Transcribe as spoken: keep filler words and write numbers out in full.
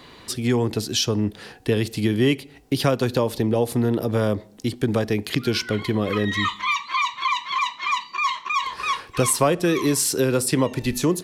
Regierung, das ist schon der richtige Weg. Ich halte euch da auf dem Laufenden, aber ich bin weiterhin kritisch beim Thema L N G. Das zweite ist äh, das Thema Petitions